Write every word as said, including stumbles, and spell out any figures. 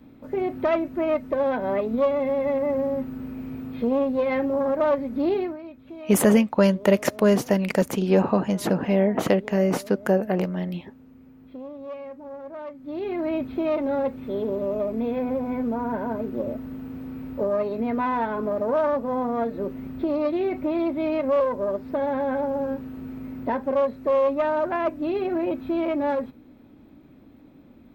Esta se encuentra expuesta en el castillo Hohenzollern, cerca de Stuttgart, Alemania.